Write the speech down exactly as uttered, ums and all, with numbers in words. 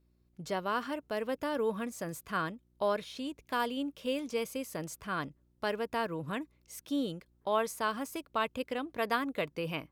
जवाहर पर्वतारोहण संस्थान और शीतकालीन खेल जैसे संस्थान पर्वतारोहण, स्कीइंग और साहसिक पाठ्यक्रम प्रदान करते हैं।